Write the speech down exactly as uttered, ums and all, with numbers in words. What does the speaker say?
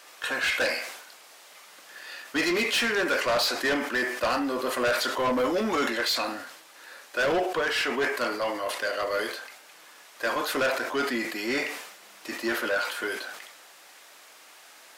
kein Stein. Wie die Mitschüler in der Klasse dirnblöd dann oder vielleicht sogar mal unmöglich sind, der Opa ist schon weit lang auf der Welt, der hat vielleicht eine gute Idee, die dir vielleicht fehlt.